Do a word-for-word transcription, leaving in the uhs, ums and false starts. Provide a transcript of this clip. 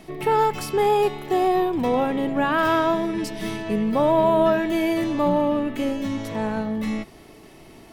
Trucks make their morning rounds in morning Morgantown.